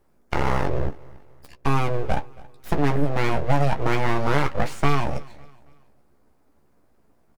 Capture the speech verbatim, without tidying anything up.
Um, and someone whom I really admire a lot was Sage.